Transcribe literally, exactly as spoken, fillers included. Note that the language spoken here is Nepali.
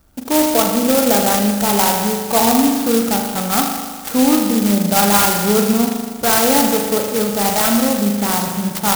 को पहिलो लगानीका लागि कम शुल्कसँग छुट दिने दलाल जोड्नु प्राय जसो एउटा राम्रो विचार हुन्छ।